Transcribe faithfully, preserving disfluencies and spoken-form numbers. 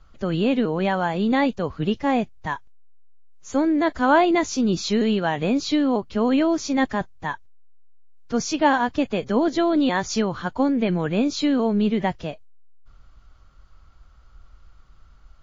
と言える親はいないと振り返った。そんな可愛なしに周囲は練習を強要しなかった。年が明けて道場に足を運んでも練習を見るだけ。